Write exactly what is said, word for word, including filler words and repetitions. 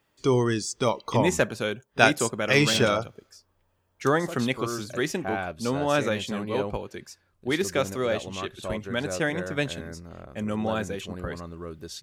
stories dot com. In this episode, That's we talk about a range of topics. Drawing like from Nicholas's recent book, Normalization in World Politics, we discuss the relationship between humanitarian interventions and, uh, and normalization process. On the road this